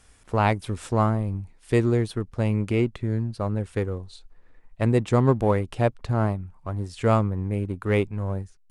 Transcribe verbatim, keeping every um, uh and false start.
Flags were flying, fiddlers were playing gay tunes on their fiddles, and the drummer boy kept time on his drum and made a great noise.